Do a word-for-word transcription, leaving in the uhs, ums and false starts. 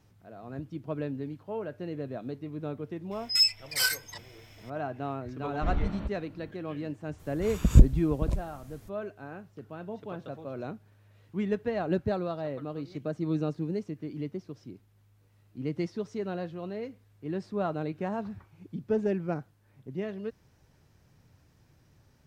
Alors, on a un petit problème de micro. Là, tenez, Bébert, mettez-vous d'un côté de moi. Voilà, dans, dans la rapidité avec laquelle on vient de s'installer, dû au retard de Paul, hein, c'est pas un bon point, ça, Paul. Hein. Oui, le père, le père Loiret, Maurice, je sais pas si vous vous en souvenez, c'était, il était sourcier. Il était sourcier dans la journée, et le soir, dans les caves, il pesait le vin. Eh bien, je me...